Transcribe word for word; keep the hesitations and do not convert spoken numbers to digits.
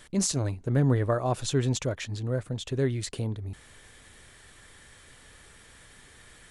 Instantly, the memory of our officer's instructions in reference to their use came to me.